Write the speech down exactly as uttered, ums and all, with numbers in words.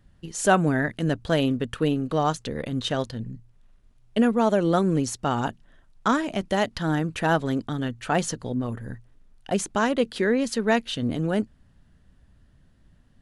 somewhere in the plain between Gloucester and Shelton, in a rather lonely spot. I, at that time traveling on a tricycle motor, I spied a curious erection and went